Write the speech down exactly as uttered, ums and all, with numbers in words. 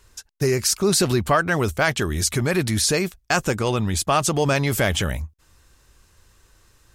They exclusively partner with factories committed to safe, ethical, and responsible manufacturing.